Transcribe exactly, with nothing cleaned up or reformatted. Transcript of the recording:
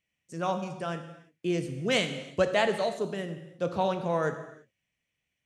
and all he's done is win. But that has also been the calling card